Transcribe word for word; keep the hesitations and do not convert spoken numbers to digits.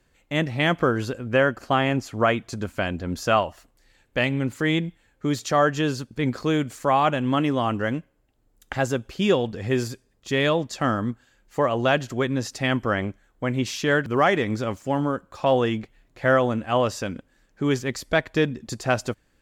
and hampers their client's right to defend himself. Bankman-Fried, whose charges include fraud and money laundering, has appealed his jail term for alleged witness tampering when he shared the writings of former colleague Carolyn Ellison, who is expected to testify.